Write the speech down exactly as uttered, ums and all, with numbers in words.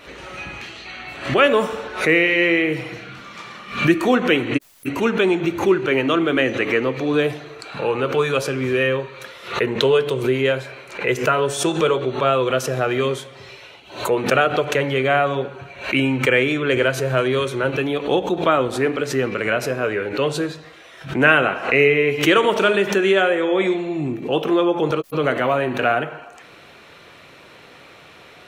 Bueno, eh, disculpen, disculpen, disculpen enormemente que no pude o no he podido hacer video en todos estos días. He estado súper ocupado, gracias a Dios. Contratos que han llegado increíbles, gracias a Dios. Me han tenido ocupado siempre, siempre, gracias a Dios. Entonces, nada, eh, quiero mostrarles este día de hoy un, otro nuevo contrato que acaba de entrar.